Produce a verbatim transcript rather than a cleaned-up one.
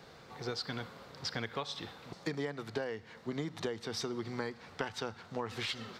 because that's going to that's going to cost you. In the end of the day, we need the data so that we can make better, more efficient